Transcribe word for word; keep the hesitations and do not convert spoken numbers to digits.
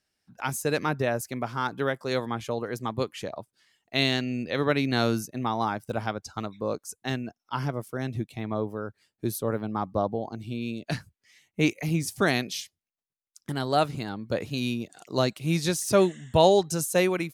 I sit at my desk, and behind, directly over my shoulder, is my bookshelf. And everybody knows in my life that I have a ton of books. And I have a friend who came over who's sort of in my bubble, and he, he he's French, and I love him, but he like he's just so bold to say what he